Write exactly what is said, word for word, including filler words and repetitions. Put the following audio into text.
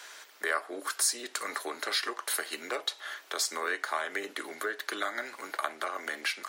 Wer hochzieht und runterschluckt, verhindert, dass neue Keime in die Umwelt gelangen und andere Menschen